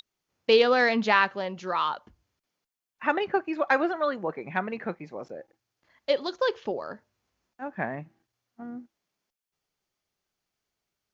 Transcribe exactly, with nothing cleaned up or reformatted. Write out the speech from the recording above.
Baylor and Jacqueline drop. How many cookies? I wasn't really looking. How many cookies was it? It looked like four. Okay. Um,